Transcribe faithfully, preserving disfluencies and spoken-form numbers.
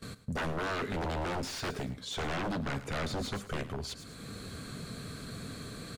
They were in an immense city, surrounded by thousands of people.